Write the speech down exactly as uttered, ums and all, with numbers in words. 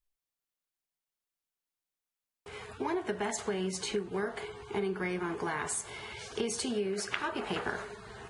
One of the best ways to work and engrave on glass is to use copy paper.